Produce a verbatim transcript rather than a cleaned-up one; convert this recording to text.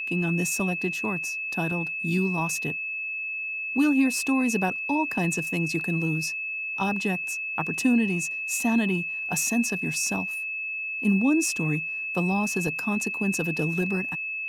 on this selected shorts titled You Lost It. We'll hear stories about all kinds of things you can lose: objects, opportunities, sanity, a sense of yourself. In one story, the loss is a consequence of a deliberate act.